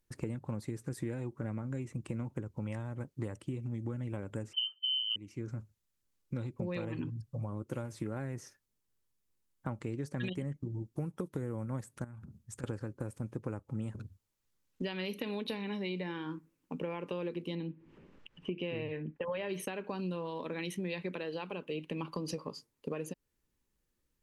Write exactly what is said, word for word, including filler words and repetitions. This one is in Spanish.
que hayan conocido esta ciudad de Bucaramanga dicen que no, que la comida de aquí es muy buena y la verdad es deliciosa. No se compara bueno. como a otras ciudades, aunque ellos también tienen su punto, pero no, está, está resalta bastante por la comida. Ya me diste muchas ganas de ir a, a probar todo lo que tienen. Así que sí. Te voy a avisar cuando organice mi viaje para allá para pedirte más consejos. ¿Te parece?